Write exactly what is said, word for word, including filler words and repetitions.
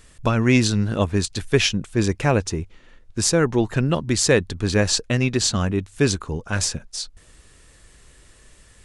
By reason of his deficient physicality, the cerebral cannot be said to possess any decided physical assets.